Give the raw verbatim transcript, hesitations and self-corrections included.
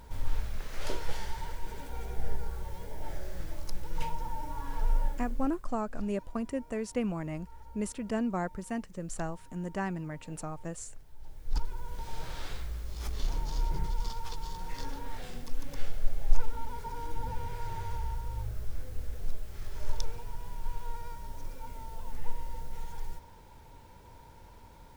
At one o'clock on the appointed Thursday morning, Mister Dunbar presented himself in the diamond merchant's office.